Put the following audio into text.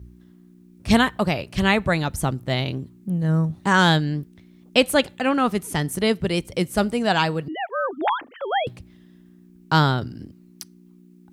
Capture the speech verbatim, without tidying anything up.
Can I, okay, can I bring up something? No. Um, it's like, I don't know if it's sensitive, but it's it's something that I would never want to like, um,